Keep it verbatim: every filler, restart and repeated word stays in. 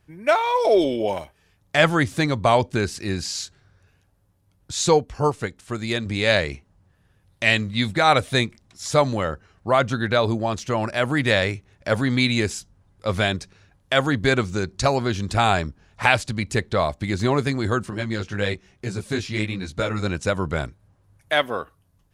No. Everything about this is so perfect for the N B A. And you've got to think somewhere, Roger Goodell, who wants to own every day, every media event, every bit of the television time, has to be ticked off, because the only thing we heard from him yesterday is officiating is better than it's ever been. Ever.